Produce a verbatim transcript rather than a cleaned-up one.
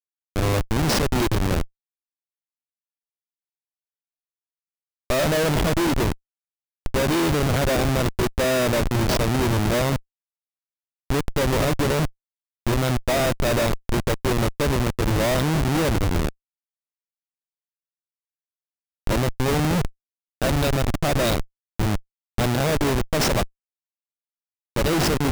في سبيل الله. قال والحديث دليل على أن القتال في سبيل الله يكتب أجره لمن قاتل لتكون كلمة الله هي العليا. ومفهوم أن من خلا عن هذه الكسرة فليس في